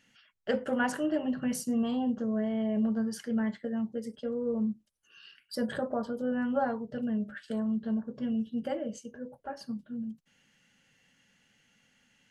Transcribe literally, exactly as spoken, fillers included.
Eu, por mais que eu não tenha muito conhecimento, é, mudanças climáticas é uma coisa que eu, sempre que eu posso, eu tô lendo algo também, porque é um tema que eu tenho muito interesse e preocupação também.